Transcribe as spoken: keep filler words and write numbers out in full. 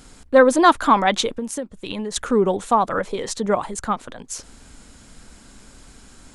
There was enough comradeship and sympathy in this crude old father of his to draw his confidence.